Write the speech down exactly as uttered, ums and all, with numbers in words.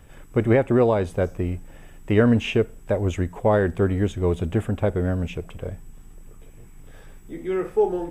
But we have to realize that the, the airmanship that was required thirty years ago is a different type of airmanship today. You, you're a former